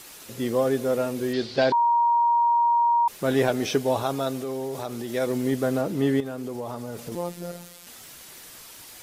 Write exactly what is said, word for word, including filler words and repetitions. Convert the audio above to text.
دیواری دارند و یه در، ولی همیشه با همند و همدیگر رو میبینند و با هم ارتباط دارند.